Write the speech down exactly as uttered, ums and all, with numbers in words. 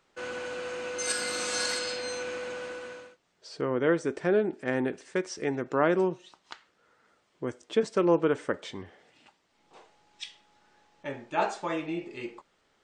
So there's the tenon, and it fits in the bridle with just a little bit of friction. And that's why you need a